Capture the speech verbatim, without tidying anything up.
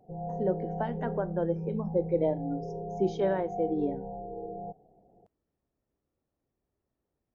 lo que falta cuando dejemos de querernos, si llega ese día.